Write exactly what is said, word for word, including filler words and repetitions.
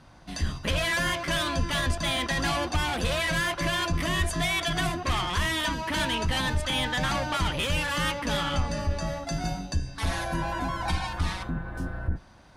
Here I come, Constantinople. Here I come, Constantinople. I'm coming, Constantinople. Here I come.